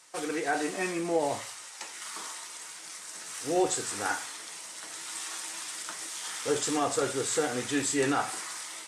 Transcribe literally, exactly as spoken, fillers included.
I'm not going to be adding any more water to that. Those tomatoes were certainly juicy enough.